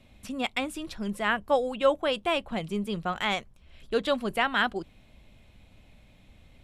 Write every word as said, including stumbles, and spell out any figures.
青年安心成家购屋优惠贷款精进方案，由政府加码补。